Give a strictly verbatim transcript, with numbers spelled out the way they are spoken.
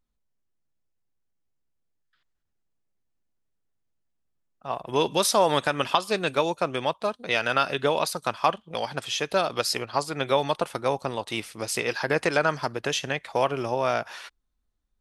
اه ب- بص، هو ما كان من حظي ان الجو كان بيمطر. يعني انا الجو اصلا كان حر واحنا في الشتاء، بس من حظي ان الجو مطر فالجو كان لطيف. بس الحاجات اللي انا ما حبيتهاش هناك حوار اللي هو